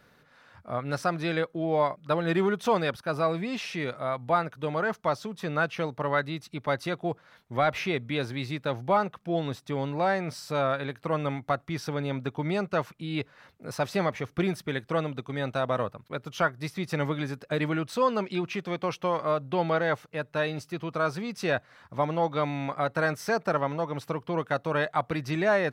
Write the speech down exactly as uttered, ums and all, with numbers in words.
На самом деле о довольно революционной, я бы сказал, вещи. Банк Дом эр эф, по сути, начал проводить ипотеку вообще без визита в банк, полностью онлайн, с электронным подписыванием документов и совсем вообще, в принципе, электронным документооборотом. Этот шаг действительно выглядит революционным, и учитывая то, что Дом эр эф — это институт развития, во многом трендсеттер, во многом структура, которая определяет